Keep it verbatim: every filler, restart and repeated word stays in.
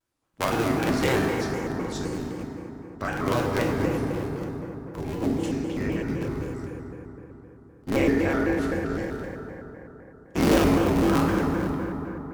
Quando il presente parlò a te con voce piena, niente a te.